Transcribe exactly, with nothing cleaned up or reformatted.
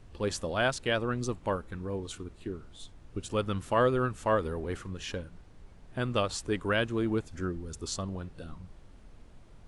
placed the last gatherings of bark and rose for the cures, which led them farther and farther away from the shed, and thus they gradually withdrew as the sun went down.